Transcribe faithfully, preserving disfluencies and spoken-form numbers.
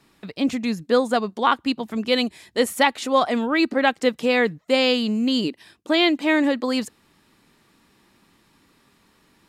have introduced bills that would block people from getting the sexual and reproductive care they need. Planned Parenthood believes